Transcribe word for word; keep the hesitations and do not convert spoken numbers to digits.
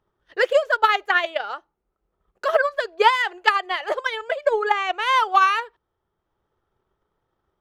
แล้วคิดว่าสบายใจเหรอก็รู้สึกแย่เหมือนกันน่ะแล้วทำไมมันไม่ดูแลแม่วะ